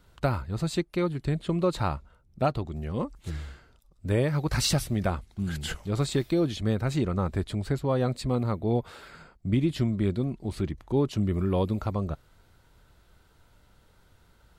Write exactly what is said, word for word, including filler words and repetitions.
춥다. 여섯 시에 깨워줄 테니 좀 더 자. 나더군요. 음. 네 하고 다시 잤습니다. 음, 그렇죠. 여섯 시에 깨워주시면 다시 일어나 대충 세수와 양치만 하고 미리 준비해둔 옷을 입고 준비물을 넣어둔 가방과